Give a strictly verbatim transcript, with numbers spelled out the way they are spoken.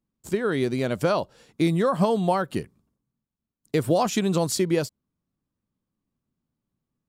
theory of the N F L. In your home market, if Washington's on C B S